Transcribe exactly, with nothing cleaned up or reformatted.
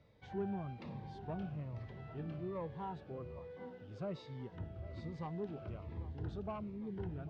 水马是光天哦，也是有点怕 sport 吧。比赛西，十三个国家，五十八名运动员。